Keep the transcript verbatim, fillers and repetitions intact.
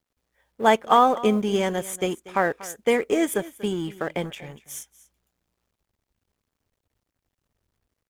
Like all Indiana state parks, there is a fee for entrance.